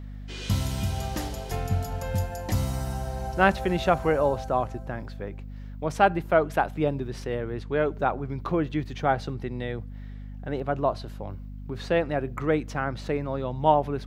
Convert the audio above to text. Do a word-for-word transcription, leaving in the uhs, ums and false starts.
It's nice to finish off where it all started, thanks Vic. Well, sadly folks, that's the end of the series. We hope that we've encouraged you to try something new and that you've had lots of fun. We've certainly had a great time seeing all your marvellous